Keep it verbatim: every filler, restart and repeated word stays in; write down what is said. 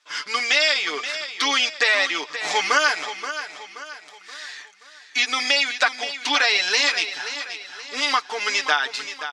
no meio do Império Romano e no meio da cultura helênica, uma comunidade.